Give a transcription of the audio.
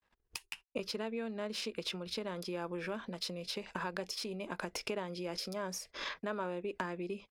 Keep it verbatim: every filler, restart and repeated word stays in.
Ekirabyo narishi ekimuri ky'erangi ya bujwa na kinekye ahagati kiine akati k'erangi ya kinyaatsi n'amababi abiri.